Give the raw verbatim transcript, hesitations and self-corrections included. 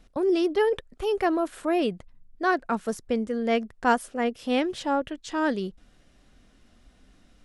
Only don't think I'm afraid. Not of a spindle-legged cuss like him, shouted Charlie.